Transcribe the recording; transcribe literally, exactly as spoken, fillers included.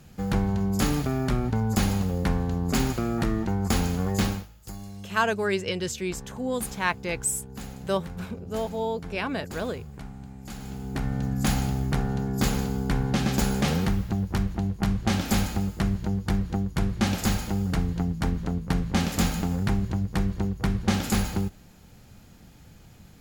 Categories, industries, tools, tactics, the, the whole gamut, really.